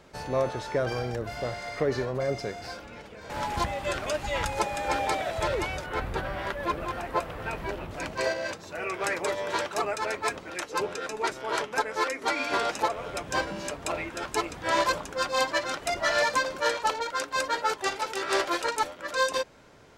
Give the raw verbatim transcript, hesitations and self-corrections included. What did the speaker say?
It's the largest gathering of uh, crazy romantics. Saddle my horses, I call it like that, but it's open the west one, and let us stay free. Follow the bullets, the money, the feet.